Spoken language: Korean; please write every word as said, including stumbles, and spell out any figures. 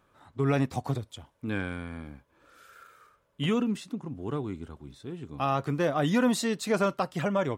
논란이 더 커졌죠. 네. 이여름 씨는 그럼 뭐라고 얘기를 하고 있어요 지금? 아 근데 아, 이여름 씨 측에서는 딱히 할 말이